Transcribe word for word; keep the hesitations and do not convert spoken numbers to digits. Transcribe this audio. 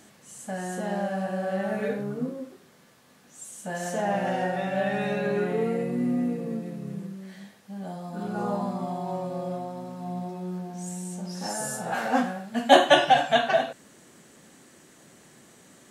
So, so, so long, long, so, so.